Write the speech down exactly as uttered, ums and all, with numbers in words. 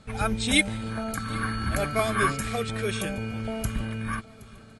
I'm cheap, and I found this couch cushion.